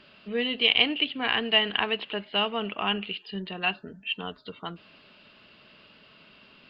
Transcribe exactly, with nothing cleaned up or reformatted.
Gewöhne dir endlich mal an, deinen Arbeitsplatz sauber und ordentlich zu hinterlassen, schnauzte Franz.